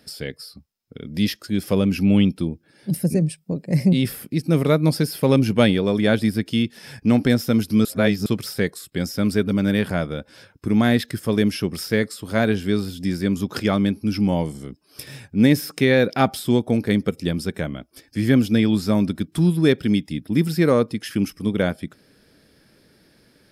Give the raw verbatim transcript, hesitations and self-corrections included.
sexo. Diz que falamos muito. Fazemos pouco. E, e na verdade não sei se falamos bem. Ele aliás diz aqui, não pensamos demasiado sobre sexo, pensamos é da maneira errada. Por mais que falemos sobre sexo, raras vezes dizemos o que realmente nos move. Nem sequer há pessoa com quem partilhamos a cama. Vivemos na ilusão de que tudo é permitido. Livros eróticos, filmes pornográficos.